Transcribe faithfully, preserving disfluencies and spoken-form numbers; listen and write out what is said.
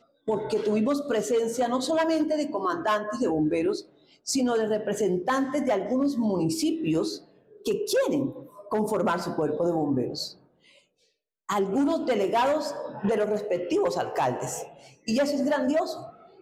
porque tuvimos presencia no solamente de comandantes de bomberos, sino de representantes de algunos municipios que quieren conformar su cuerpo de bomberos. Algunos delegados de los respectivos alcaldes. Y eso es grandioso,